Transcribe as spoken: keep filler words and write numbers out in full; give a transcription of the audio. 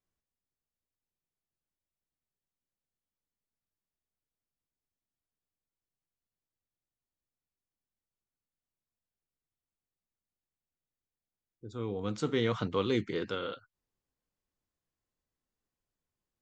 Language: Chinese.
就是我们这边有很多类别的。